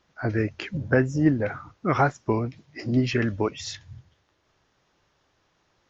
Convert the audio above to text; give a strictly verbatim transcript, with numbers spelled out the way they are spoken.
Avec Basil Rathbone et Nigel Bruce.